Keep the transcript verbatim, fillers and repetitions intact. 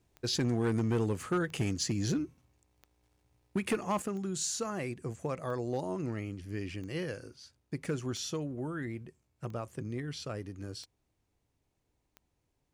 and we're in the middle of hurricane season, we can often lose sight of what our long-range vision is because we're so worried about the nearsightedness